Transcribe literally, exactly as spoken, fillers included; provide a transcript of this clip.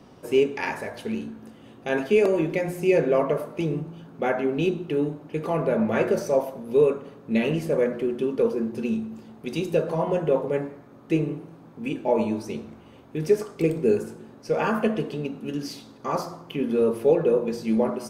save as actually. And here you can see a lot of things, but you need to click on the Microsoft Word ninety-seven to two thousand three, which is the common document thing we are using. You just click this. So after clicking, it will ask you the folder which you want to